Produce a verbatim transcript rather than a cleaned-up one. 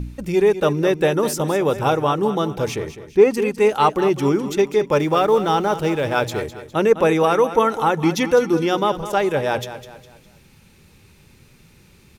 ધીરે તમને તેનો સમય વધારવાનું મન થશે. તે જ રીતે આપણે જોયું છે કે પરિવારો નાના થઈ રહ્યા છે અને પરિવારો પણ આ ડિજિટલ દુનિયામાં ફસાઈ રહ્યા છે.